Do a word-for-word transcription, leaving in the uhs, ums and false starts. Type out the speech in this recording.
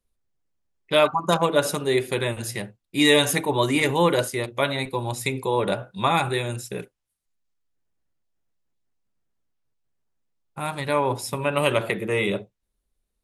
Claro, ¿cuántas horas son de diferencia? Y deben ser como diez horas y en España hay como cinco horas. Más deben ser. Ah, mirá vos, son menos de las que creía.